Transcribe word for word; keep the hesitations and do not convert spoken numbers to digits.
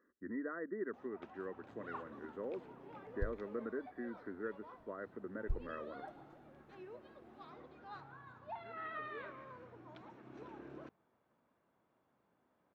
You need I D to prove that you're over twenty-one years old. Jails are limited to preserve the supply for the medical marijuana.